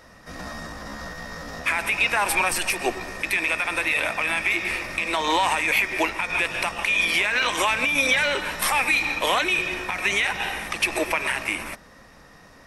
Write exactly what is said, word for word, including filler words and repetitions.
Hati kita harus merasa cukup. Itu yang dikatakan tadi oleh Nabi, innallaha yuhibbul abda taqiyal ghaniyal khafi. Ghani artinya kecukupan hati.